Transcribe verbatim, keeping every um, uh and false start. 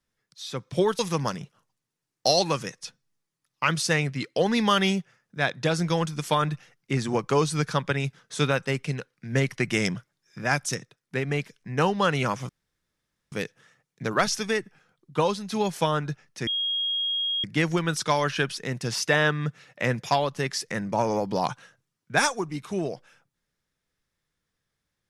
Support of the money, all of it. I'm saying the only money that doesn't go into the fund is what goes to the company so that they can make the game. That's it. They make no money off of it. The rest of it goes into a fund to give women scholarships into STEM and politics and blah, blah, blah, blah. That would be cool.